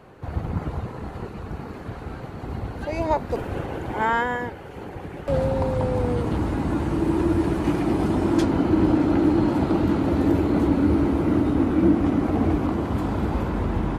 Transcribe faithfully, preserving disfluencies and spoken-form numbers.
So you have to ah